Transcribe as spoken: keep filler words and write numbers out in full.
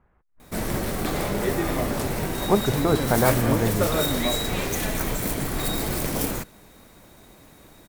Сколько стоит столярный магазин?